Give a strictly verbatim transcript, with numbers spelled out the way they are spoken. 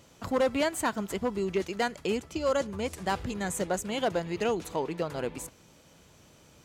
ხურებიან სახელმწიფო ბიუჯეტიდან ერთიორად მეტ დაფინანსებას მიიღებენ, ვიდრე უცხოური დონორების.